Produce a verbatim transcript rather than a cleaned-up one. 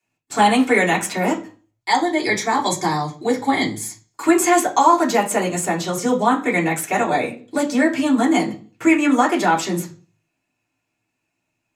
Planning for your next trip? Elevate your travel style with Quince. Quince has all the jet-setting essentials you'll want for your next getaway, like European linen, premium luggage options,